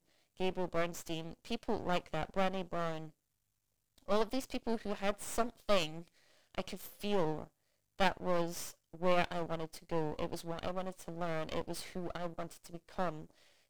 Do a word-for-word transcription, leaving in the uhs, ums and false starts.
Gabriel Bernstein, people like that, Brené Brown, all of these people who had something I could feel that was where I wanted to go. It was what I wanted to learn. It was who I wanted to become.